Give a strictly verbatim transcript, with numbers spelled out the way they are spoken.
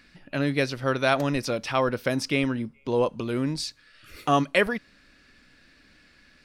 I don't know if you guys have heard of that one. It's a tower defense game where you blow up balloons. Um, every